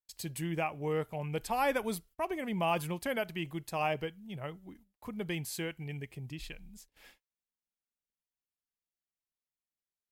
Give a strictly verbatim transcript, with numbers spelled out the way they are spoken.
to do that work on the tyre that was probably going to be marginal. Turned out to be a good tyre, but, you know, we couldn't have been certain in the conditions.